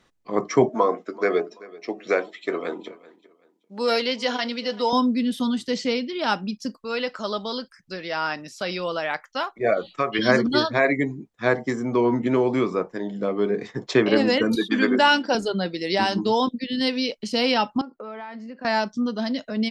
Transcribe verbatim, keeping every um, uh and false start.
A, çok mantıklı, evet. Çok güzel fikir bence. Böylece hani bir de doğum günü sonuçta şeydir ya, bir tık böyle kalabalıktır yani sayı olarak da. Ya tabii En herkes azından her gün herkesin doğum günü oluyor zaten, illa böyle evet, çevremizden de biliriz. sürümden kazanabilir. Hı Yani hı. doğum gününe bir şey yapmak öğrencilik hayatında da hani önemli